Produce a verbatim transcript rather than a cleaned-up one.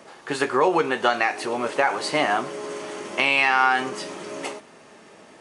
because the girl wouldn't have done that to him if that was him. And